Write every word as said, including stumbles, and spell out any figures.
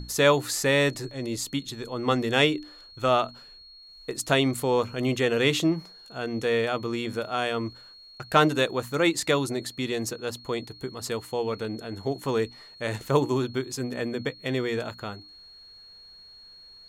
himself said in his speech on Monday night that it's time for a new generation, and uh, I believe that I am a candidate with the right skills and experience at this point to put myself forward and, and hopefully uh, fill those boots in, in the any way that I can.